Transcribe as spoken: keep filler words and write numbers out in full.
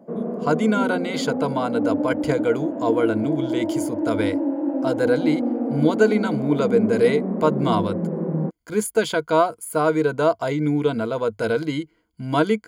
ಹದಿನಾರನೇ ಶತಮಾನದ ಪಠ್ಯಗಳು ಅವಳನ್ನು ಉಲ್ಲೇಖಿಸುತ್ತವೆ, ಅದರಲ್ಲಿ ಮೊದಲಿನ ಮೂಲವೆಂದರೆ ಪದ್ಮಾವತ್, ಕ್ರಿಸ್ತ ಶಕ ಸಾವಿರದ ಐನೂರ ನಲವತ್ತರಲ್ಲಿ ಮಲಿಕ್